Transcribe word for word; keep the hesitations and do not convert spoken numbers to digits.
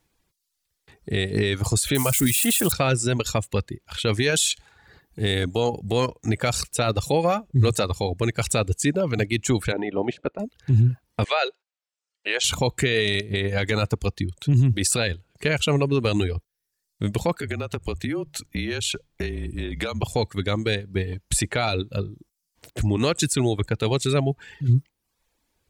וחושפים משהו אישי שלך, אז זה מרחב פרטי. עכשיו יש, בוא, בוא ניקח צעד אחורה, לא צעד אחורה, בוא ניקח צעד הצידה, ונגיד שוב שאני לא משפטן, אבל יש חוק הגנת הפרטיות בישראל, כן, עכשיו אני לא מדבר ניו יורק, ובחוק הגנת הפרטיות יש גם בחוק וגם בפסיקה על, על תמונות שצולמו וכתבות שזה אמרו,